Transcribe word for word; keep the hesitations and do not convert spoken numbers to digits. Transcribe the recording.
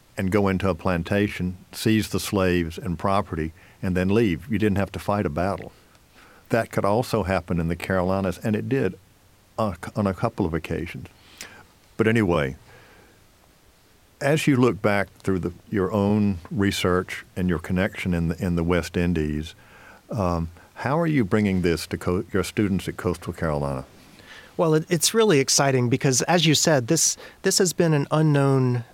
and go into a plantation, seize the slaves and property, and then leave. You didn't have to fight a battle. That could also happen in the Carolinas, and it did on a couple of occasions. But anyway, as you look back through the, your own research and your connection in the, in the West Indies, um, how are you bringing this to co- your students at Coastal Carolina? Well, it, it's really exciting because, as you said, this this has been an unknown